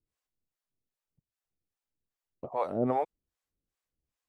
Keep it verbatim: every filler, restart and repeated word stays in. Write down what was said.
هو أنا مم